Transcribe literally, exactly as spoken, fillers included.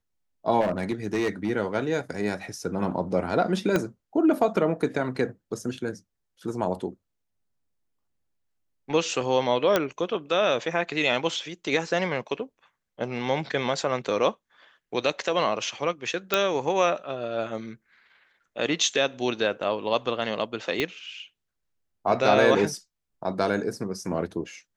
اه انا هجيب هديه كبيره وغاليه فهي هتحس ان انا مقدرها. لا مش لازم كل فتره، ممكن تعمل كده بس مش لازم. مش لازم على طول. بص، هو موضوع الكتب ده في حاجات كتير يعني. بص، في اتجاه تاني من الكتب إن ممكن مثلا تقراه، وده كتاب انا ارشحه لك بشده، وهو ريتش داد بور داد، او الاب الغني والاب الفقير. عدى ده عليا واحد. الاسم. عدى عليا الاسم بس ما قريتوش.